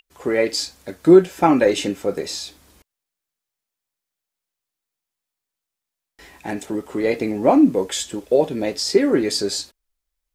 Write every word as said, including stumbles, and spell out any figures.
creates a good foundation for this. And through creating runbooks to automate series,